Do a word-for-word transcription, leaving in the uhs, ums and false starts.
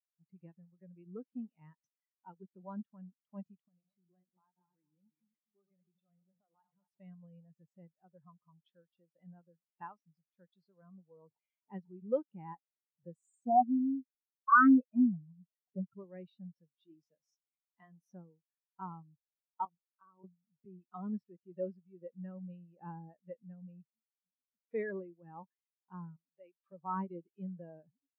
together. And we're going to be looking at, uh, with the one twenty twenty-two Lent Bible reading, we're going to be joining with our Lighthouse family and, as I said, other Hong Kong churches and other thousands of churches around the world as we look at the seven I am declarations of Jesus. And so um, I'll, I'll be honest with you, those of you that know me, uh, that know me fairly well, uh, they provided in the